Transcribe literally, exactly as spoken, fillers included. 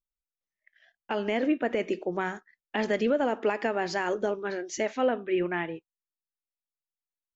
El nervi patètic humà es deriva de la placa basal del mesencèfal embrionari.